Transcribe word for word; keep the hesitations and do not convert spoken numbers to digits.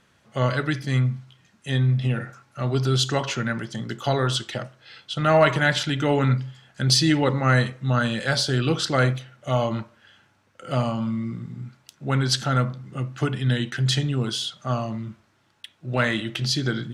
uh, everything in here uh, with the structure and everything. The colors are kept. So now I can actually go and, and see what my, my essay looks like um, um, when it's kind of put in a continuous um, way. You can see that it